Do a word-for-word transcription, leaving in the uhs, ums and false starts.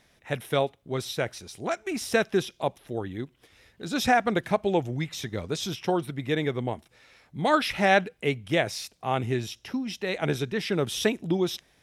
had felt was sexist. Let me set this up for you, as this happened a couple of weeks ago. This is towards the beginning of the month. Marsh had a guest on his Tuesday, on his edition of Saint Louis